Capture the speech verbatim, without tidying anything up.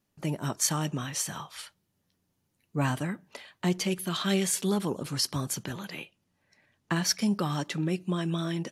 something outside myself. Rather, I take the highest level of responsibility, asking God to make my mind